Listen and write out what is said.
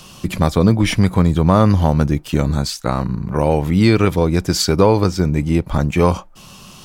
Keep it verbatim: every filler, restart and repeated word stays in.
حکمتانه گوش میکنید و من حامد کیان هستم، راوی روایت صدا و زندگی پنجاه